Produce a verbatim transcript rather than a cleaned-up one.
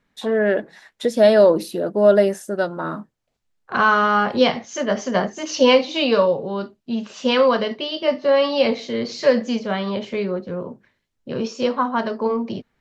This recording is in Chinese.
是之前有学过类似的吗？啊，也是的，是的，之前就是有我以前我的第一个专业是设计专业，所以我就有一些画画的功底。